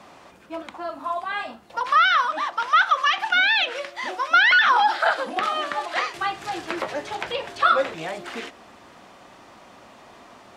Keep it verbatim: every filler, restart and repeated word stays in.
Nhầm thơm hô bay. Bằng mau, bằng mau không bay không bay. Bằng mau. Mau không bay bay bay chụp đi chụp. Mấy ngày anh